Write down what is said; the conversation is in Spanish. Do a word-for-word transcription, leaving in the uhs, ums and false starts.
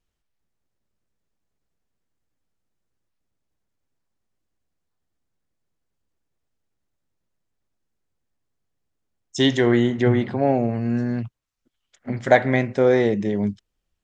Sí, yo vi, yo vi como un, un fragmento de, de un